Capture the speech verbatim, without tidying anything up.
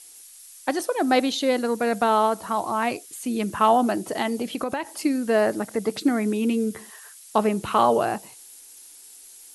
I just want to maybe share a little bit about how I see empowerment. And if you go back to the like the dictionary meaning of empower,